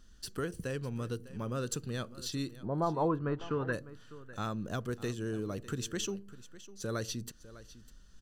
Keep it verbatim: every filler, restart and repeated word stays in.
It's birthday. My mother, my mother took me out. She, my mom always made sure that um, our birthdays are like pretty special. So like she.